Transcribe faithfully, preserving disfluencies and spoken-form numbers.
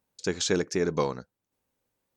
de geselecteerde bonen.